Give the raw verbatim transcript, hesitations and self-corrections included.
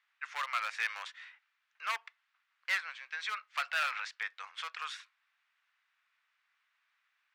¿De qué forma lo hacemos? No es nuestra intención faltar al respeto. Nosotros